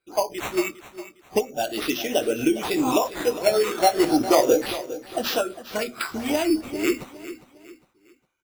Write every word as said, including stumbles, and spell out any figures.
obviously think about this issue. They were losing lots of very valuable dollars, and so they created